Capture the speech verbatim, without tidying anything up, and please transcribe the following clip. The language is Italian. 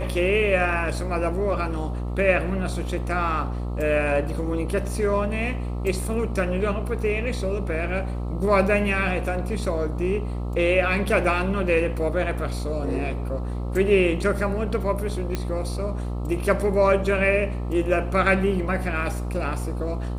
che eh, insomma lavorano per una società eh, di comunicazione e sfruttano i loro poteri solo per guadagnare tanti soldi e anche a danno delle povere persone, ecco. Quindi gioca molto proprio sul discorso di capovolgere il paradigma classico